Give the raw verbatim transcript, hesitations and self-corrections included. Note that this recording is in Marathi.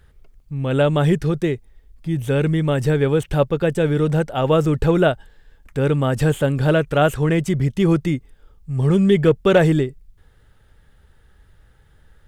मला माहित होते की जर मी माझ्या व्यवस्थापकाच्या विरोधात आवाज उठवला तर माझ्या संघाला त्रास होण्याची भीती होती, म्हणून मी गप्प राहिले.